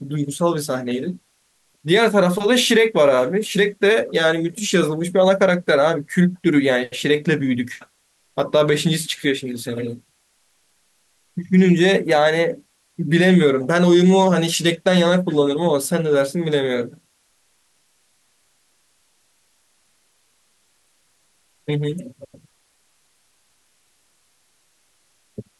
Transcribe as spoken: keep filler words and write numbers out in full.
Duygusal bir sahneydi. Diğer tarafta da Shrek var abi. Shrek de yani müthiş yazılmış bir ana karakter abi. Kültürü yani Shrek'le büyüdük. Hatta beşincisi çıkıyor şimdi senenin. Düşününce yani bilemiyorum. Ben oyumu hani Shrek'ten yana kullanırım ama sen ne dersin bilemiyorum. Hı hı.